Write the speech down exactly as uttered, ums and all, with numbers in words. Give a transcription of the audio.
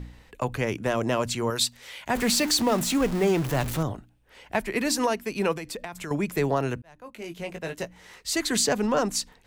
Okay, now now it's yours. After six months, you had named that phone. After it isn't like that, you know, they t after a week they wanted it back. Okay, you can't get that. Six or seven months,